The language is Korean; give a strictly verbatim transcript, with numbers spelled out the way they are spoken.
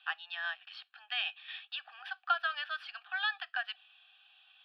아니냐 이렇게 싶은데 이 공습 과정에서 지금 폴란드까지